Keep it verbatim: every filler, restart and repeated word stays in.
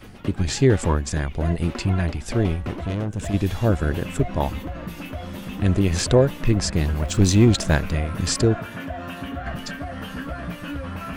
It was here, for example, in eighteen ninety-three that Yale defeated Harvard at football. And the historic pigskin which was used that day is still